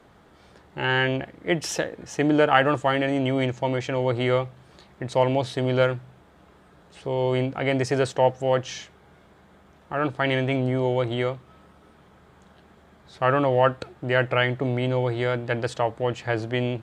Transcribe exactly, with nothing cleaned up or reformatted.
and it's similar. I don't find any new information over here. It's almost similar. So in, again, this is a stopwatch. I don't find anything new over here. So I don't know what they are trying to mean over here, that the stopwatch has been